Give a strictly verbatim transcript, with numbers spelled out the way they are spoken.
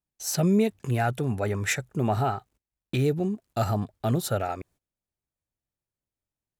सम्यक् ज्ञातुं वयं शक्नुमः एवम् अहम् अनुसरामि